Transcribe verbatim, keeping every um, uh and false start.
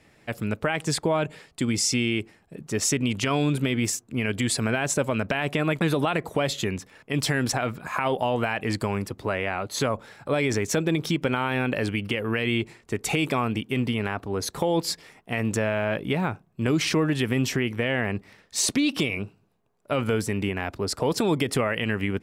from the practice squad? Do we see does Sidney Jones maybe, you know, do some of that stuff on the back end? Like, there's a lot of questions in terms of how all that is going to play out. So, like I say, something to keep an eye on as we get ready to take on the Indianapolis Colts. And uh, yeah, no shortage of intrigue there. And speaking of those Indianapolis Colts, and we'll get to our interview with